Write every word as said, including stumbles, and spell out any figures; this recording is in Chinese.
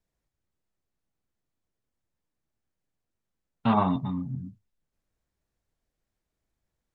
啊啊